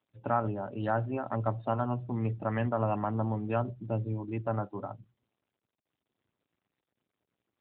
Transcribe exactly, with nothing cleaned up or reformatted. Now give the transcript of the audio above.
Austràlia i Àsia encapçalen el subministrament de la demanda mundial de zeolita natural.